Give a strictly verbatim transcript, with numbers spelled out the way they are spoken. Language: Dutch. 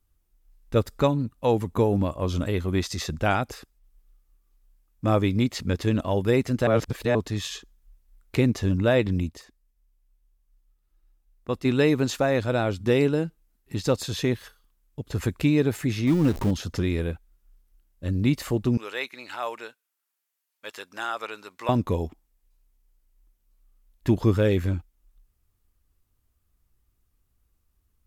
Dat kan overkomen als een egoïstische daad, maar wie niet met hun alwetendheid verteld is, kent hun lijden niet. Wat die levensweigeraars delen, is dat ze zich op de verkeerde visioenen concentreren en niet voldoende rekening houden met het naderende blanco. Toegegeven,